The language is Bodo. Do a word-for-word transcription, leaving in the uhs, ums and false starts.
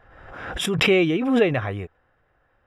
जुथेयै बुजायनो हायो